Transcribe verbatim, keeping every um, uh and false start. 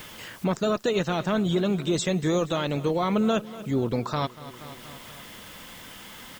Maslahatda esatan ýylyň geçen dört aýynyň dowamynda ýurdun ka